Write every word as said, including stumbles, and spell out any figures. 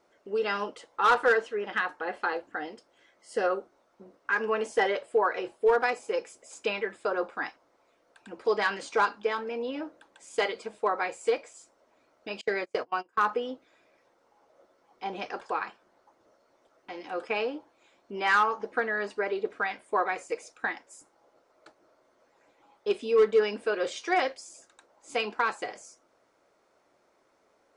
we don't offer a three and a half by five print, so I'm going to set it for a four by six standard photo print. I'm going to pull down this drop down menu, set it to four by six, make sure it's at one copy, and hit apply. And OK. Now the printer is ready to print four by six prints. If you were doing photo strips, same process.